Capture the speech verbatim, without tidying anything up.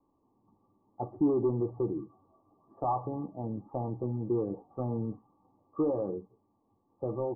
appeared in the city, shouting and chanting their strange prayers. Several